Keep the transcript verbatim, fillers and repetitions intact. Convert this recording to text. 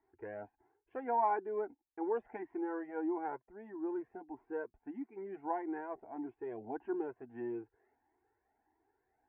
gas. Show you how I do it. In worst case scenario, you'll have three really simple steps that you can use right now to understand what your message is